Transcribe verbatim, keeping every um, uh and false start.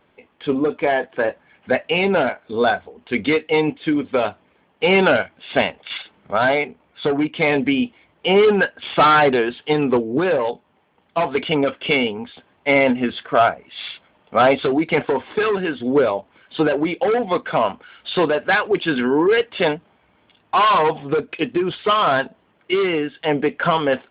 to look at the, the inner level, to get into the inner sense, right? So we can be insiders in the will of the King of Kings and his Christ, right? So we can fulfill his will so that we overcome, so that that which is written of the Kedushan is and becometh